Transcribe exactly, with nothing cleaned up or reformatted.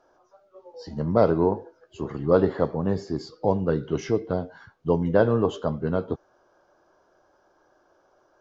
Sin embargo, sus rivales japoneses Honda y Toyota dominaron los campeonatos.